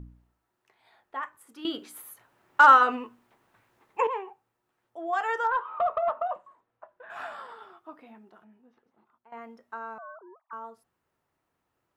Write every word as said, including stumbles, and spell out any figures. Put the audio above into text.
That's dies. Um, what are those? Okay, I'm done. This is and, uh, I'll...